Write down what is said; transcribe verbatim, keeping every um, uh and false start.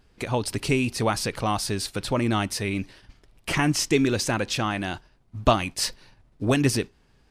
holds the key to asset classes for twenty nineteen. Can stimulus out of China bite? When does it